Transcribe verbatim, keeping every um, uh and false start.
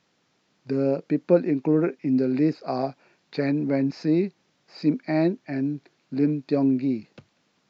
the people included in the list are Chen Wen Hsi Sim Ann and Lim Tiong Ghee